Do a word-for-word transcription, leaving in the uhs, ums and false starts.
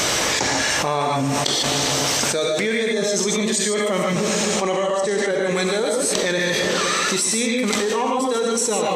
Um, so the beauty of this is we can just do it from one of our upstairs bedroom windows, and if you see, it almost does itself.